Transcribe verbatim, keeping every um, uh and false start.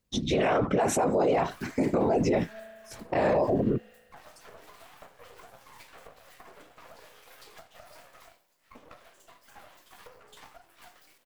je dirais un plat savoyard, on va dire. Euh,